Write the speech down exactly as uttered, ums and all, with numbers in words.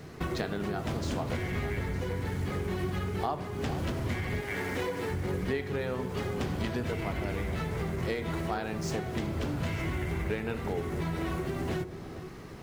Channel में आपका स्वागत है। आप देख रहे हो जितेंद्र पाठारे, एक फायर एंड सेफ्टी ट्रेनर को